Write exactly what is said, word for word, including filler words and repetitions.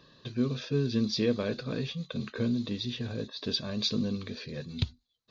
Entwürfe sind sehr weitreichend und können die Sicherheit des Einzelnen gefährden.